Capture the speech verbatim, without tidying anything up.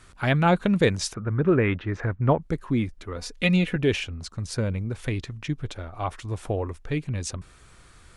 I am now convinced that the Middle Ages have not bequeathed to us any traditions concerning the fate of Jupiter after the fall of paganism.